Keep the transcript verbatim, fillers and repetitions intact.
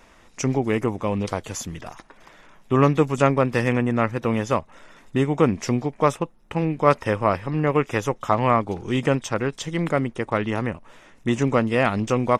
중국 외교부가 오늘 밝혔습니다. 놀런드 부장관 대행은 이날 회동에서 미국은 중국과 소통과 대화, 협력을 계속 강화하고 의견차를 책임감 있게 관리하며 미중 관계의 안정과